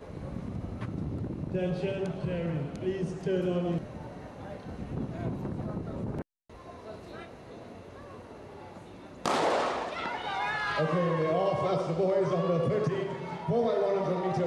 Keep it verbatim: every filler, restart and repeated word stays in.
Attention, Jerry, please turn on your... Okay, off, that's the boys on the thirteen, four by one hundred meter.